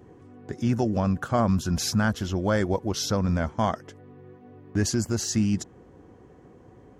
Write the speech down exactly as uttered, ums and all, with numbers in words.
The evil one comes and snatches away what was sown in their heart. This is the seed